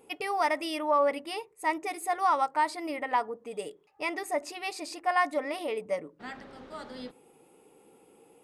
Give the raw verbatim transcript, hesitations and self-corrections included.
Negative ವರದಿ ಇರುವವರಿಗೆ ಸಂಚರಿಸಲು ಅವಕಾಶ ನೀಡಲಾಗುತ್ತಿದೆ ಎಂದು ಸಚಿವೆ ಶಶಿಕಲಾ ಜೊಲ್ಲೆ ಹೇಳಿದರು.